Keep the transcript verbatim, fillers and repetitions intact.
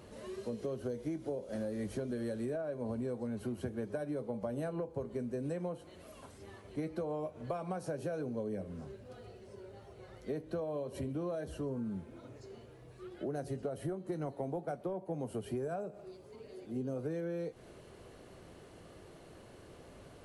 con todo su equipo en la Dirección de Vialidad, hemos venido con el subsecretario a acompañarlos porque entendemos que esto va más allá de un gobierno. Esto sin duda es un, una situación que nos convoca a todos como sociedad y nos debe